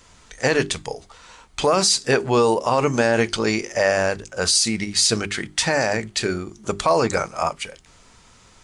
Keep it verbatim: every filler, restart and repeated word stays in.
editable. Plus, it will automatically add a C D symmetry tag to the polygon object.